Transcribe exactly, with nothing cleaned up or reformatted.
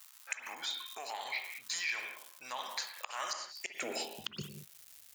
Toulouse, Orange, Dijon, Nantes, Reims et Tours.